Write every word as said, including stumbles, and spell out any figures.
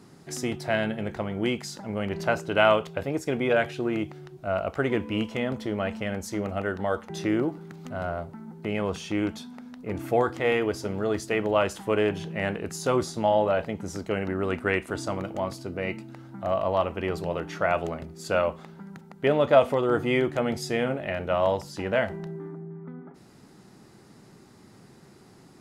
C ten in the coming weeks. I'm going to test it out. I think it's going to be actually uh, a pretty good B cam to my Canon C one hundred Mark two. Uh, being able to shoot in four K with some really stabilized footage, and it's so small that I think this is going to be really great for someone that wants to make uh, a lot of videos while they're traveling. So be on the lookout for the review coming soon, and I'll see you there.